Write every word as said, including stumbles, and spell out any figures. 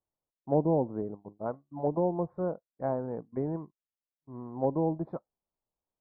Moda oldu diyelim bunlar. Moda olması yani benim mm, moda olduğu için